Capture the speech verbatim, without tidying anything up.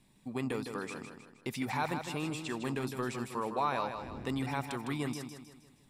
Windows version. If you haven't changed your Windows version for a while, then you have to reinstall.